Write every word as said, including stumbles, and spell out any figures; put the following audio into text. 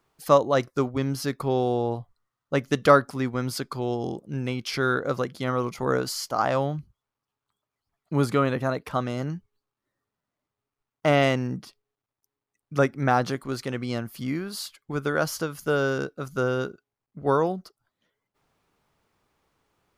felt like the whimsical, like the darkly whimsical nature of like Guillermo del Toro's style was going to kind of come in, and like magic was going to be infused with the rest of the of the world.